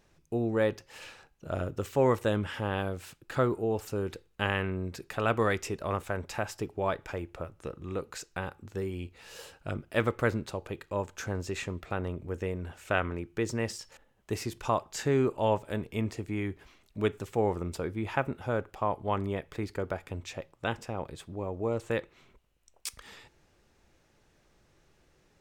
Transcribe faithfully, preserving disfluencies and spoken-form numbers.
all read. Uh, the four of them have co-authored and collaborated on a fantastic white paper that looks at the um, ever-present topic of transition planning within family business. This is part two of an interview with the four of them. So if you haven't heard part one yet, please go back and check that out. It's well worth it.